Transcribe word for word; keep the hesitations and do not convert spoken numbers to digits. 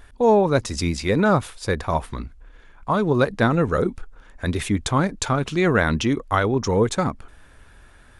"Oh, that is easy enough," said Halfman. "I will let down a rope, and if you tie it tightly around you, I will draw it up."